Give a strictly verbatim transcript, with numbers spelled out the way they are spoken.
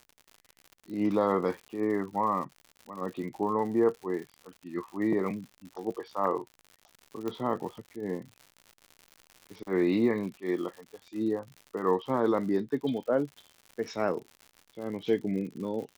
Y la verdad es que, Juan, bueno, aquí en Colombia, pues al que yo fui era un, un poco pesado, porque, o sea, cosas que, que se veían y que la gente hacía, pero, o sea, el ambiente como tal, pesado. O sea, no sé, como un- no,